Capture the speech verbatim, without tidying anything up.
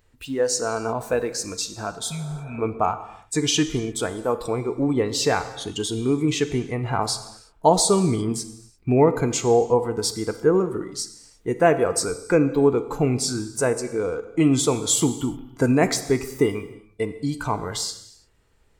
P S 啊，然后 FedEx 什么其他的，所以我们把这个 shipping 转移到同一个屋檐下，所以就是 moving shipping in-house also means more control over the speed of deliveries， 也代表着更多的控制在这个运送的速度。The next big thing in e-commerce